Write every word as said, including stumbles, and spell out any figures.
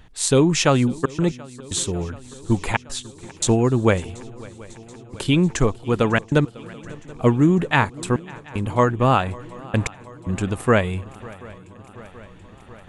so shall you earn a sword who casts the sword away. The king took with a random a rude axe remained hard by, and turned to the fray.